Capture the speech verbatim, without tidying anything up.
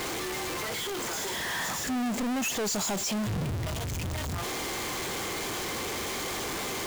Например, что захотим.